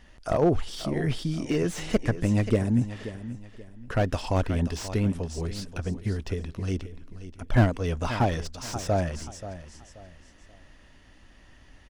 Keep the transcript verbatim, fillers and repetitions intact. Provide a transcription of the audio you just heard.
"Oh, here he is hiccuping again," cried the haughty and disdainful voice of an irritated lady, apparently of the highest society.